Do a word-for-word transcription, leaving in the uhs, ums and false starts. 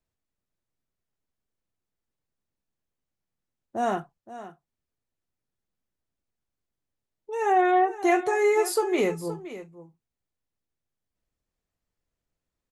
Ah, é, tenta isso, amigo.